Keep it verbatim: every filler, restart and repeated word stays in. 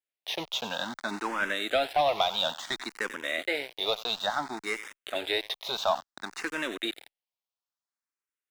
춤추는 변동하는 이런 상황을 많이 연출했기 때문에 네. 이것은 이제 한국의 경제의 특수성, 최근에 우리